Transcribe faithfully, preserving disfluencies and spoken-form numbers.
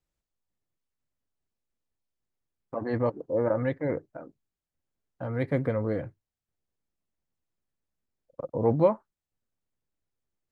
طب يبقى يبقى أمريكا، أمريكا الجنوبية. أوروبا.